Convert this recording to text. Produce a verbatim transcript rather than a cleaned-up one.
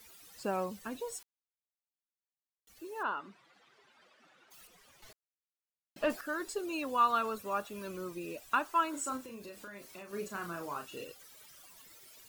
So, I just... Yeah. It occurred to me while I was watching the movie, I find something different every time I watch it.